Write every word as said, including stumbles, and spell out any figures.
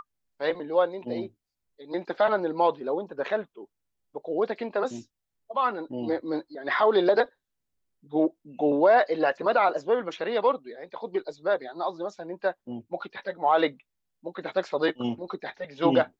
فاهم اللي هو ان انت م. ايه، ان انت فعلا الماضي لو انت دخلته بقوتك انت بس م. طبعا م. يعني حول الله ده جو جواه الاعتماد على الاسباب البشريه برضو، يعني انت خد بالاسباب. يعني انا قصدي مثلا ان انت م. ممكن تحتاج معالج، ممكن تحتاج صديق، م. ممكن تحتاج زوجه،